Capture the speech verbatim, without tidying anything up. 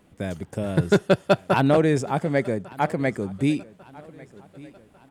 that because I noticed I can make a I can make a beat